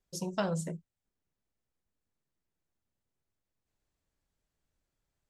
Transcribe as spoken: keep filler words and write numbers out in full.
sua infância?